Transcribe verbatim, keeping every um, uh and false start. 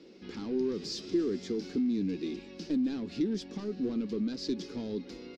Power of Spiritual Community. And now here's part one of a message called